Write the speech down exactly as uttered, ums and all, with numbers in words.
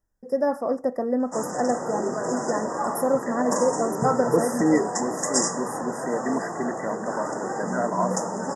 كده، فقلت اكلمك واسالك يعني يعني اتصرف معاها ازاي او اقدر بصي اساعدها. بصي بصي بصي هي دي مشكلة يعتبر جميع العصر.